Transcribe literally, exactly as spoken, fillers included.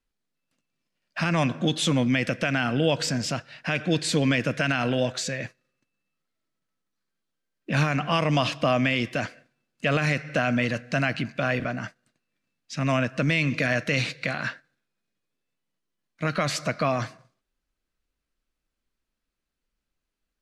Hän on kutsunut meitä tänään luoksensa. Hän kutsuu meitä tänään luokseen. Ja hän armahtaa meitä ja lähettää meidät tänäkin päivänä. Sanoin, että menkää ja tehkää. Rakastakaa.